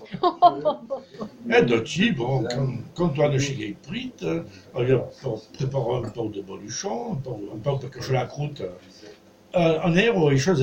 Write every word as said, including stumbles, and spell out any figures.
Et d'autres, bon, quand, quand tu as le chiquet pris, on prépare un peu de baluchon, un peu de café à la croûte, un air ou les choses.